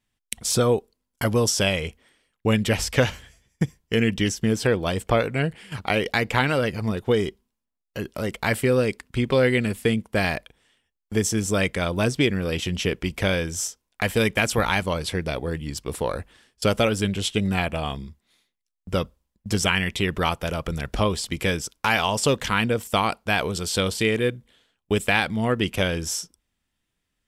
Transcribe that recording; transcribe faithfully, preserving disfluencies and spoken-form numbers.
So I will say, when Jessica introduced me as her life partner, I, I kind of like, I'm like, wait, like, I feel like people are going to think that this is like a lesbian relationship, because I feel like that's where I've always heard that word used before. So I thought it was interesting that um, the designer tier brought that up in their post, because I also kind of thought that was associated with that more, because